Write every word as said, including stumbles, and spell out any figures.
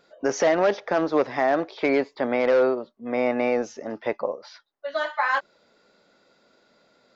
The sandwich comes with ham, cheese, tomatoes, mayonnaise, and pickles. Would you like fries?